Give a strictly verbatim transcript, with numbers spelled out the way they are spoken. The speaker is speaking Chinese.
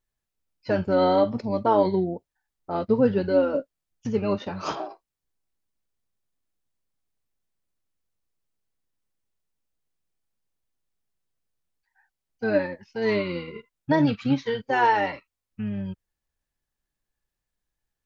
选择不同的道路，呃，都会觉得自己没有选好。对，所以那你平时在嗯